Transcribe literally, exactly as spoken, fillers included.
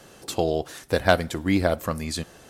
toll that having to rehab from these